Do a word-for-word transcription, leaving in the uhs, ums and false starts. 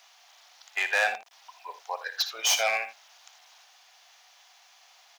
hidden, go for expression,